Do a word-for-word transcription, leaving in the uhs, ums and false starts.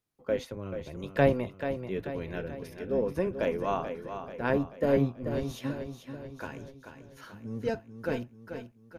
紹介してもらうのがにかいめっていうところになるんですけど、前回はだいたいにひゃっかい、さんびゃっかい